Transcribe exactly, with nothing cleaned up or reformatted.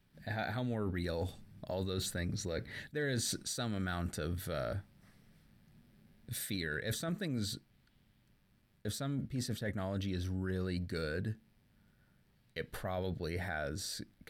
how, how more real all those things look. There is some amount of uh, fear. If something's, if some piece of technology is really good, it probably has